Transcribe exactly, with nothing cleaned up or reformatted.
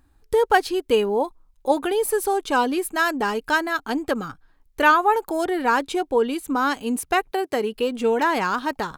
તે પછી તેઓ ઓગણીસસો ચાલીસના દાયકાના અંતમાં ત્રાવણકોર રાજ્ય પોલીસમાં ઇન્સ્પેક્ટર તરીકે જોડાયા હતા.